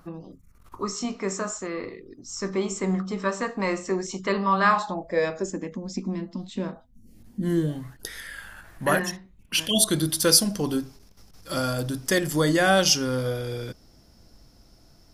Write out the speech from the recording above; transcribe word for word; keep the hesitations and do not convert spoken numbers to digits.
Aussi que ça, c'est, ce pays, c'est multifacette, mais c'est aussi tellement large, donc euh, après, ça dépend aussi combien de temps tu as. Hmm. Bah, je Euh, je ouais. pense que de toute façon, pour de, euh, de tels voyages, euh,